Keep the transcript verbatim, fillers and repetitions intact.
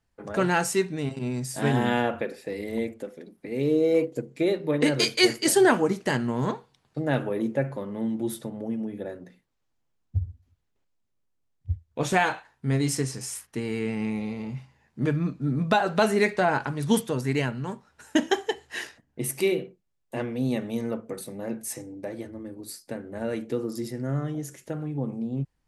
Con ¿Cuál? Acid ni Sweeney. Ah, perfecto, perfecto. Qué buena E- e- e- Es, respuesta. una güerita, ¿no? Una güerita con un busto muy, muy grande. O sea, me dices, este... me- m- vas, vas directo a, a mis gustos, dirían, ¿no? Es que a mí, a mí en lo personal, Zendaya no me gusta nada y todos dicen, ay, es que está muy bonita.